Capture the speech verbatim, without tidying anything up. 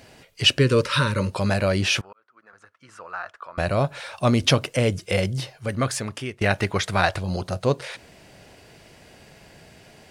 És például ott három kamera is volt, úgynevezett izolált kamera, ami csak egy-egy, vagy maximum két játékost váltva mutatott.